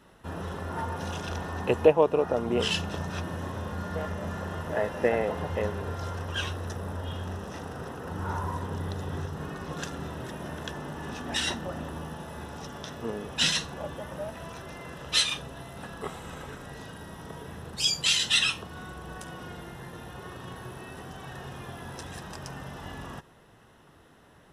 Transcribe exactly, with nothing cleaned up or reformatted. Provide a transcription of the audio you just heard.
Este es otro también. Este el,